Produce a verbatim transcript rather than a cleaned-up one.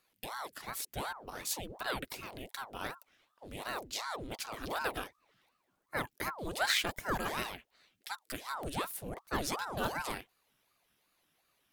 एक हफ्ते बासी ब्रेड खाने के बाद मेरा जी मिचलाने लगा और अब मुझे शक हो रहा है कि कहीं मुझे फूड पॉइजनिंग न हो जाए।